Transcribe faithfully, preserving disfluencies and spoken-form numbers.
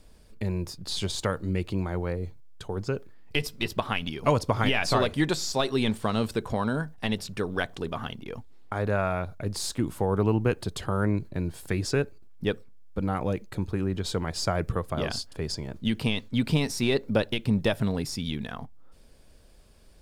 and just start making my way towards it? It's it's behind you. Oh, it's behind you. Yeah, so like you're just slightly in front of the corner, and it's directly behind you. I'd uh I'd scoot forward a little bit to turn and face it. Yep. But not like completely, just so my side profile's yeah. facing it. You can't you can't see it, but it can definitely see you now.